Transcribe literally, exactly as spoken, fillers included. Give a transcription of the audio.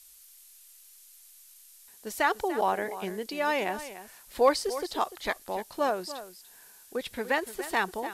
The sample water in the D I S forces the top check bowl closed, which prevents the sample